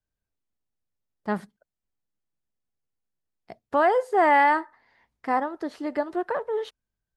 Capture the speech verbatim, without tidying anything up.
Tá... Pois é. Caramba, tô te ligando pra cá.